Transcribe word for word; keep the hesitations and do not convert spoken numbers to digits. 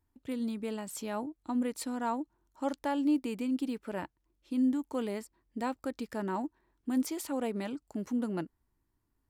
एप्रिलनि बेलासियाव अमृतसराव हड़तालनि दैदेनगिरिफोरा हिन्दू कलेज, डाबक'टिकानाव मोनसे सावरायमेल खुंफुंदोंमोन।